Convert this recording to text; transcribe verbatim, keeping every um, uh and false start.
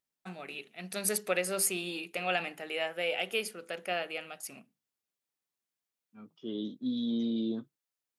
a morir. Entonces, por eso sí tengo la mentalidad de hay que disfrutar cada día al máximo. Ok, y